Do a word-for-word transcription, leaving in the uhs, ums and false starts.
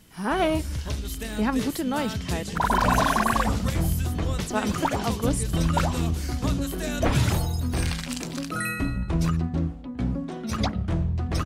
Hi, wir haben gute Neuigkeiten. Und zwar am vierten August.